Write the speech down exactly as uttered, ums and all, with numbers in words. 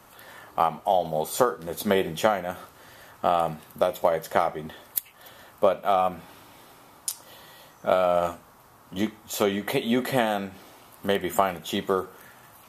I'm almost certain it's made in China. Um, that's why it's copied. But um, uh, you so you can you can maybe find a cheaper